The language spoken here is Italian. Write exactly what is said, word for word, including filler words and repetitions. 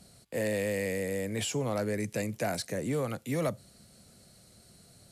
eh, nessuno ha la verità in tasca. Io, io la